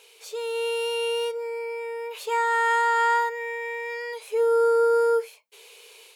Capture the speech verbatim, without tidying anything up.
新山